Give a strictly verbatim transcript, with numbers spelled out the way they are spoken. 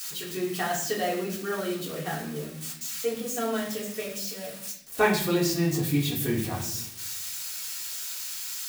your Foodcast today. We've really enjoyed having you. Thank you so much. It's great to do it. Thanks for listening to Future Foodcasts.